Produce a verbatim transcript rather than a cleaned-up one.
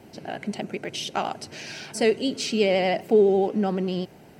uh, contemporary British art. So each year, four nominees